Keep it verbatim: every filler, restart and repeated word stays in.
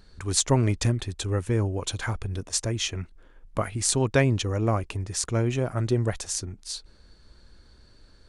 He was strongly tempted to reveal what had happened at the station, but he saw danger alike in disclosure and in reticence.